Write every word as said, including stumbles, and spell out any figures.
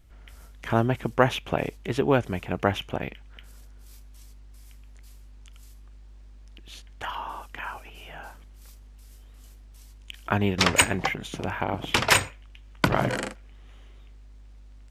Can I make a breastplate? Is it worth making a breastplate? It's dark out here. I need another entrance to the house. Right.